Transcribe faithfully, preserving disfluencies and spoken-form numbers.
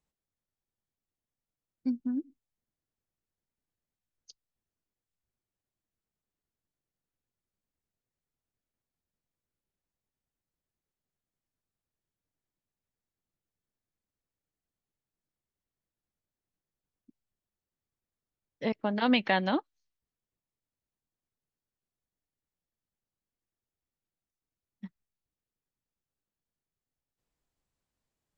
Ujú. Económica, ¿no?